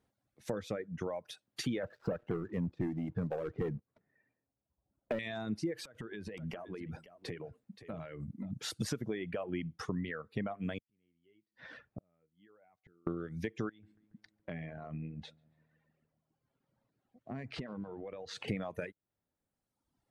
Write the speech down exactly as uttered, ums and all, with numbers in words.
Farsight dropped T X Sector into the Pinball Arcade. And T X Sector is a Gottlieb table, uh, specifically a Gottlieb Premier. Came out in nineteen eighty-eight, uh, year after Victory, and I can't remember what else came out that year.